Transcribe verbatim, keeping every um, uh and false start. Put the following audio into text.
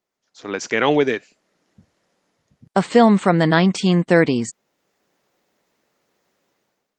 So let's get on with it. A film from the nineteen thirties.